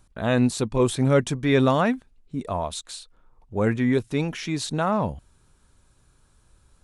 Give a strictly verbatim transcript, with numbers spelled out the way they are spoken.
"And supposing her to be alive," he asks, "where do you think she is now?"